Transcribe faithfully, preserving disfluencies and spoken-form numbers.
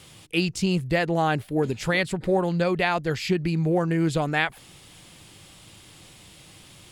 eighteenth deadline for the transfer portal. No doubt there should be more news on that